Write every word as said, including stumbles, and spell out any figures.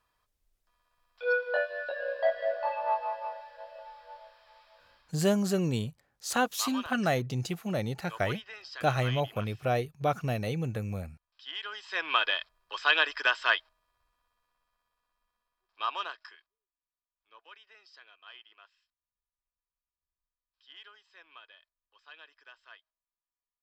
जों जोंनि साबसिन फान्नाय दिन्थिफुंनायनि थाखाय गाहाय मावख'निफ्राय बाख्नायनाय मोनदोंमोन।